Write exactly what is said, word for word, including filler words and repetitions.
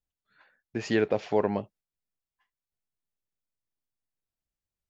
de cierta forma.